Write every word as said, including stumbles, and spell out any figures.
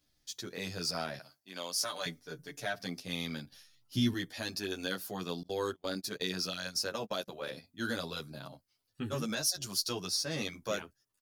to Ahaziah. You know, it's not like the, the captain came and he repented and therefore the Lord went to Ahaziah and said, oh, by the way, you're going to live now. Mm-hmm. No, the message was still the same, but yeah.